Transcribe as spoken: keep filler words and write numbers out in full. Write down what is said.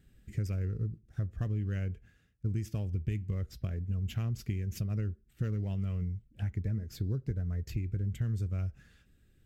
because I have probably read at least all of the big books by Noam Chomsky and some other fairly well-known academics who worked at M I T. But in terms of a